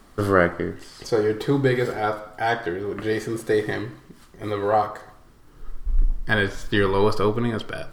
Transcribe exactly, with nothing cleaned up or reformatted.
of records. So your two biggest a- actors with Jason Statham and The Rock, and it's your lowest opening. That's bad.